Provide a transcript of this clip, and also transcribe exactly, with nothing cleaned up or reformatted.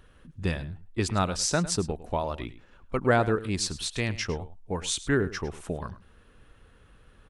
then, is not a sensible quality, but rather a substantial or spiritual form.